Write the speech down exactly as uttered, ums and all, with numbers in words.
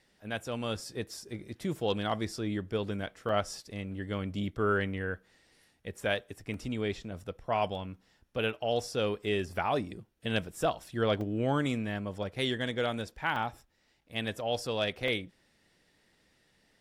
And that's almost, it's it, twofold. I mean, obviously you're building that trust and you're going deeper and you're, it's that, it's a continuation of the problem, but it also is value in and of itself. You're like warning them of like, hey, you're going to go down this path. And it's also like, hey,